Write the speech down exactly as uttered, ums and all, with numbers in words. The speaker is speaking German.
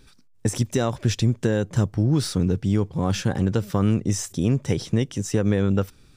Es gibt ja auch bestimmte Tabus so in der Biobranche. Eine davon ist Gentechnik. Sie haben ja in der